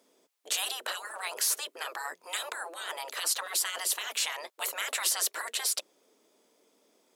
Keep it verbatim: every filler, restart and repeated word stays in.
J D Power ranks Sleep Number number one in customer satisfaction with mattresses purchased